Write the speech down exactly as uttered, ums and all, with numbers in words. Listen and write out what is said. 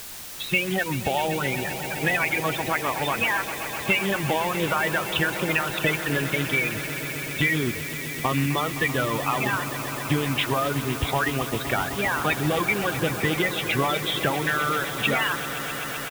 Seeing him bawling, man, I get emotional talking about, hold on. Yeah. Seeing him bawling his eyes out, tears coming down his face, and then thinking, dude, a month ago, I was yeah. doing drugs and partying with this guy. Yeah. Like, Logan was the biggest drug stoner, just, yeah.